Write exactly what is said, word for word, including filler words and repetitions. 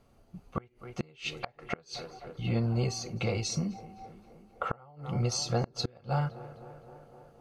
British actress Eunice Gayson, crowned Miss Venezuela